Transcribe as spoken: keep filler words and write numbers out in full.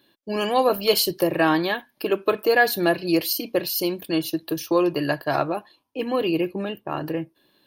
Una nuova via sotterranea che lo porterà a smarrirsi per sempre nel sottosuolo della cava e morire come il padre.